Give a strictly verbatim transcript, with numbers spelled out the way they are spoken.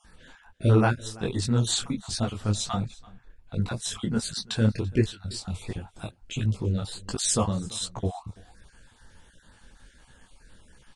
Alas, there is no sweetness out of her sight, and that sweetness is turned to bitterness, I fear, that gentleness to sullen scorn.